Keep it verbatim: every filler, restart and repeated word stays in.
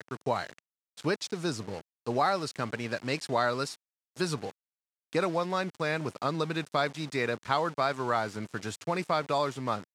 required. Switch to Visible, the wireless company that makes wireless visible. Get a one-line plan with unlimited five G data powered by Verizon for just twenty-five dollars a month.